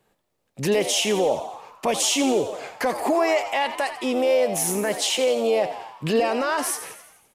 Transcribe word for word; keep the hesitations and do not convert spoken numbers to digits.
Для чего? Почему? Какое это имеет значение для нас